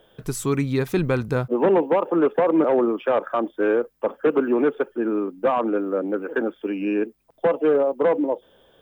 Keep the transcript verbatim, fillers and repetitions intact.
السورية في البلدة. بظن الظرف اللي صار من أول شهر خمسة تخفيض اليونسف للدعم للنازحين السوريين، صار في أضراب من